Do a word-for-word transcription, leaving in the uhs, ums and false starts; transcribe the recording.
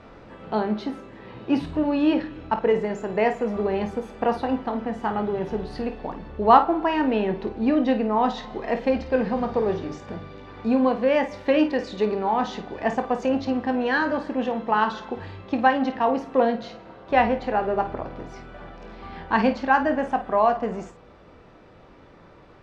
antes, excluir a presença dessas doenças para só então pensar na doença do silicone. O acompanhamento e o diagnóstico é feito pelo reumatologista. E uma vez feito esse diagnóstico, essa paciente é encaminhada ao cirurgião plástico que vai indicar o explante, que é a retirada da prótese. A retirada dessa prótese